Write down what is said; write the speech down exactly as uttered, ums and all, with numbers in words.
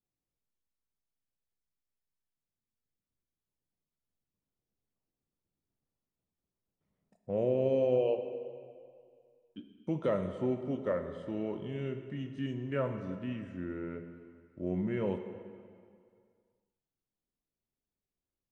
哦，不敢说，不敢说，因为毕竟量子力学我没有